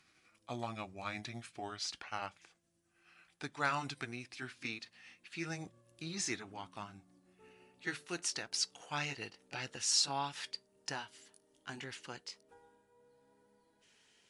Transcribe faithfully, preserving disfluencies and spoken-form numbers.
along a winding forest path. The ground beneath your feet feeling easy to walk on, your footsteps quieted by the soft duff underfoot.